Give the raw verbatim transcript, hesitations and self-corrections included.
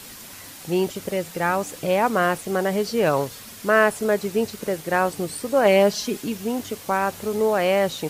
vinte e três graus é a máxima na região. Máxima de vinte e três graus no sudoeste e vinte e quatro no oeste,